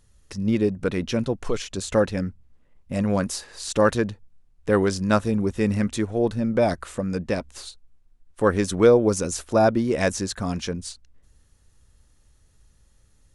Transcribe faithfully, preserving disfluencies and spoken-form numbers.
It needed but a gentle push to start him, and once started, there was nothing within him to hold him back from the depths, for his will was as flabby as his conscience.